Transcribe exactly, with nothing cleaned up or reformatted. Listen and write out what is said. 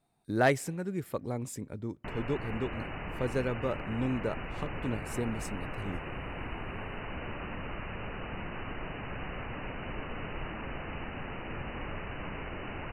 ꯂꯥꯏꯁꯪ ꯑꯗꯨꯒꯤ ꯐꯛꯂꯥꯡꯁꯤꯡ ꯑꯗꯨ ꯊꯣꯏꯗꯣꯛ ꯍꯦꯟꯗꯣꯛꯅ ꯐꯖꯔꯕ ꯅꯨꯡꯗ ꯍꯛꯇꯨꯅ ꯁꯦꯝꯕꯁꯤꯡꯅ ꯊꯜꯂꯤ꯫